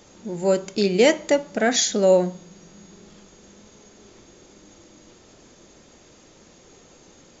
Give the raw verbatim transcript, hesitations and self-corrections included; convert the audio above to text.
Вот и лето прошло.